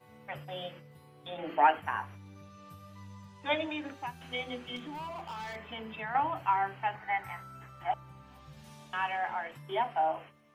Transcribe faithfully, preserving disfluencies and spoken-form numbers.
currently being broadcast. Joining me this afternoon, as usual, are Jim Jarrell, our President and C E O, Matter, our C F O,